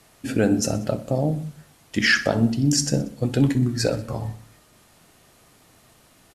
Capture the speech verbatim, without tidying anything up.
für den Sandabbau, die Spanndienste und den Gemüseanbau.